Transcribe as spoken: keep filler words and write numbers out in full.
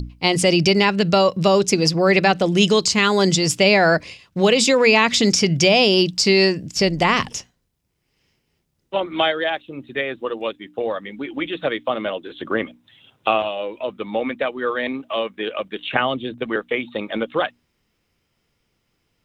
and said he didn't have the bo- votes. He was worried about the legal challenges there. What is your reaction today to to that? Well, my reaction today is what it was before. I mean, we, we just have a fundamental disagreement uh, of the moment that we are in, of the of the challenges that we are facing, and the threat.